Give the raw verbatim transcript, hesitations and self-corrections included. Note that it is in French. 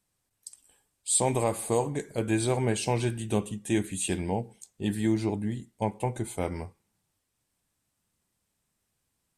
Sandra Forgue a désormais changé d'identité officiellement et vit aujourd'hui en tant que femme.